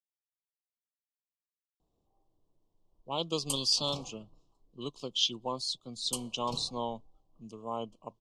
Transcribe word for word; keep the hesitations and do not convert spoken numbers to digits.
Why does Melisandre look like she wants to consume Jon Snow on the ride up